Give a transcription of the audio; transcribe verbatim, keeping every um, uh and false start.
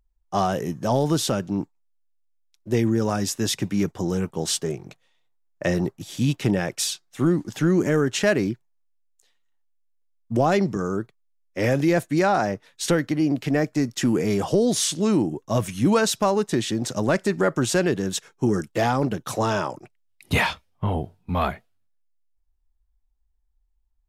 uh, all of a sudden, they realize this could be a political sting. And he connects through through Ericetti, Weinberg, and the F B I start getting connected to a whole slew of U S politicians, elected representatives who are down to clown. Yeah. Oh, my.